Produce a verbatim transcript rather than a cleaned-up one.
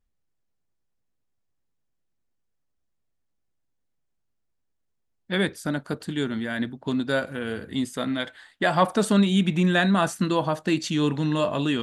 Evet, sana katılıyorum. Yani bu konuda e, insanlar, ya hafta sonu iyi bir dinlenme aslında o hafta içi yorgunluğu alıyor.